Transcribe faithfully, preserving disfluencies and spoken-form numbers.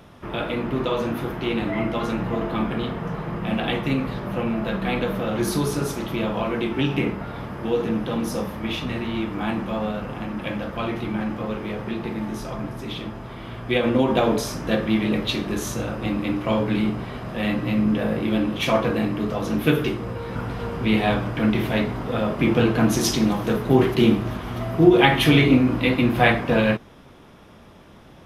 uh, in two thousand fifteen and one thousand crore company. And I think from the kind of uh, resources which we have already built in, both in terms of machinery, manpower, and, and the quality manpower we have built in in this organization, we have no doubts that we will achieve this uh, in, in probably in, in uh, even shorter than two thousand fifty. We have twenty-five uh, people consisting of the core team who actually in, in fact uh,